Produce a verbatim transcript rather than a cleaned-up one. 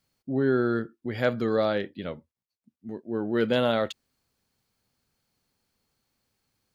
we're we have the right, you know, we're we're, we're then our